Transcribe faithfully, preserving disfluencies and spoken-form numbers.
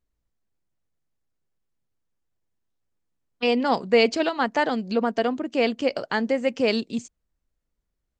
Eh, no, de hecho lo mataron, lo mataron porque él que antes de que él hiciera